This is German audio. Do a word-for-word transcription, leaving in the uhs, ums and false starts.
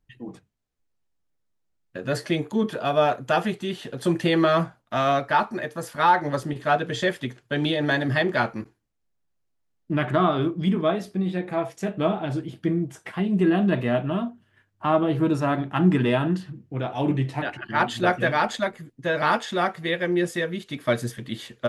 Gut. Ja, das klingt gut, aber darf ich dich zum Thema äh, Garten etwas fragen, was mich gerade beschäftigt, bei mir in meinem Heimgarten? Na klar, wie du weißt, bin ich ja Kfzler, also ich bin kein gelernter Gärtner, aber ich würde sagen angelernt oder Ja, Autodidakt, wie man das Ratschlag, der nennt. Ratschlag, der Ratschlag wäre mir sehr wichtig, falls es für dich